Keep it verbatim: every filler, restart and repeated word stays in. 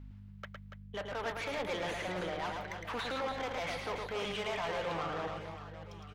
L'approvazione dell'Assemblea fu solo un pretesto per il generale romano.